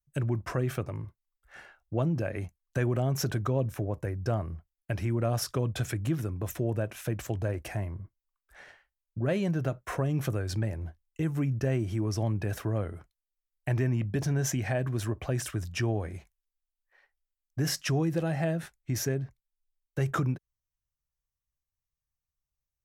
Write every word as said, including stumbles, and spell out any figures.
and would pray for them. One day, they would answer to God for what they'd done, and he would ask God to forgive them before that fateful day came. Ray ended up praying for those men every day he was on death row, and any bitterness he had was replaced with joy. "This joy that I have," he said, "they couldn't